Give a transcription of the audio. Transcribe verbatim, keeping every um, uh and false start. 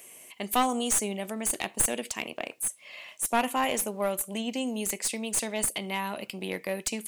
And follow me so you never miss an episode of Tiny Bites. Spotify is the world's leading music streaming service, and now it can be your go-to